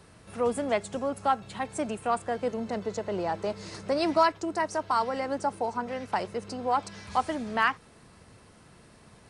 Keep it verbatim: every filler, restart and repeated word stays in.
Frozen vegetables को आप झट से डिफ्रॉस्ट करके रूम टेम्परेचर पे ले आते हैं. Then you got two types of power levels of four hundred and five fifty watt और फिर मैक